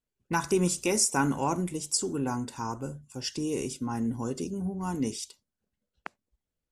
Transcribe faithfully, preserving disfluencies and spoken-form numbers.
Nachdem ich gestern ordentlich zugelangt habe, verstehe ich meinen heutigen Hunger nicht.